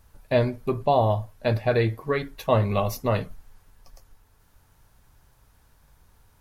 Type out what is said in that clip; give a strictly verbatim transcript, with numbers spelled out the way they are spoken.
And the bar and had a great time last night.